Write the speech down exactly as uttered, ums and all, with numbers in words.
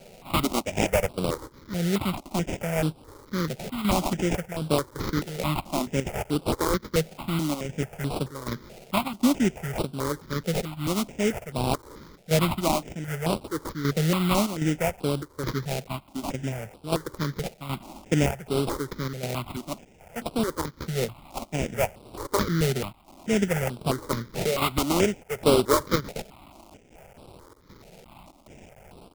how to go ahead at it below. And you can click on here the key modification of dark shooting and content with the first with key modification of noise. Now I'll give you peace of mind, so this is really case for that. That is the option you want to choose, and you'll know when you get there because you have that peace of mind. A lot of the content on the navigation terminology, but let's go back to you. And yeah, certain media. Maybe the name comes from. So the name is a reference